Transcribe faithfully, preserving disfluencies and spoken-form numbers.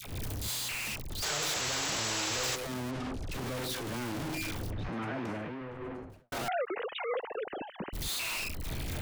South Sudan, Somalia.